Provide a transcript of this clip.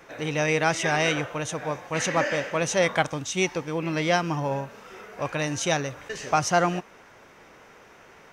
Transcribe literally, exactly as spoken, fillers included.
y le doy gracias a ellos por, eso, por, por ese papel, por ese cartoncito que uno le llama o, o credenciales. Pasaron